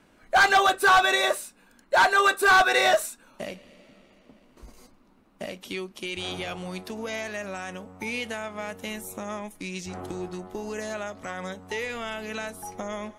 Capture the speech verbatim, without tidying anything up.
Y'all know what time it is? Y'all know what time it is? É, é que eu queria muito ela, ela não me dava atenção. Fiz de tudo por ela pra manter uma relação.